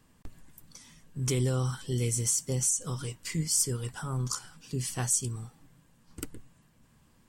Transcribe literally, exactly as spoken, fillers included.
Dès lors, les espèces auraient pu se répandre plus facilement.